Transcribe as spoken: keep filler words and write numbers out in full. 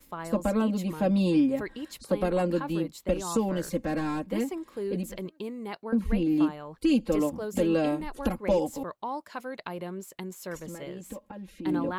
Sto parlando di famiglia, sto parlando di persone separate e di figli. Titolo del tra poco. Marito al figlio.